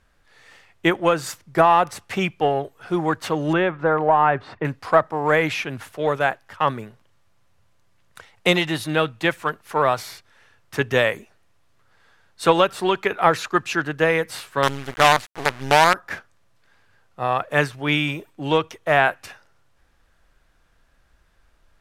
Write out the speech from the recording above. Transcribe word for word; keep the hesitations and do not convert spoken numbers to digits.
It was God's people who were to live their lives in preparation for that coming. And it is no different for us today. So let's look at our scripture today. It's from the Gospel of Mark. Uh, as we look at